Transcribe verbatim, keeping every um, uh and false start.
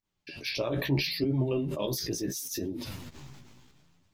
starken Strömungen ausgesetzt sind.